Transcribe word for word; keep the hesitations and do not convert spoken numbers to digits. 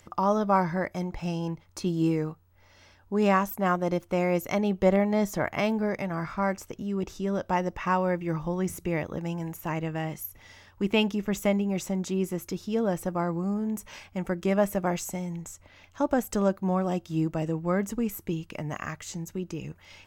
all of our hurt and pain to you. We ask now that if there is any bitterness or anger in our hearts, that you would heal it by the power of your Holy Spirit living inside of us. We thank you for sending your son Jesus to heal us of our wounds and forgive us of our sins. Help us to look more like you by the words we speak and the actions we do.